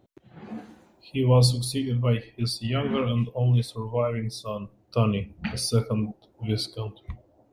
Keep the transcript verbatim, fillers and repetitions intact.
He was succeeded by his younger and only surviving son, Tony, the second Viscount.